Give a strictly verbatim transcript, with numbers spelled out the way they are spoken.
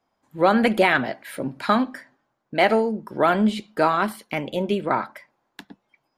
Run the gamut from punk, metal, grunge, goth, and indie rock.